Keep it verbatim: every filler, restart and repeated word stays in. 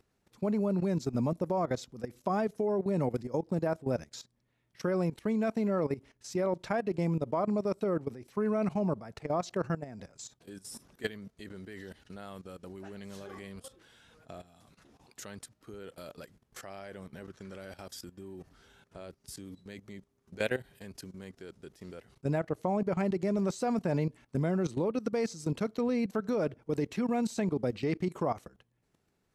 twenty-one wins in the month of August with a five four win over the Oakland Athletics. Trailing three nothing early, Seattle tied the game in the bottom of the third with a three-run homer by Teoscar Hernandez. It's getting even bigger now that, that we're winning a lot of games. Uh, trying to put uh, like pride on everything that I have to do uh, to make me better and to make the, the team better. Then after falling behind again in the seventh inning, the Mariners loaded the bases and took the lead for good with a two-run single by J P Crawford.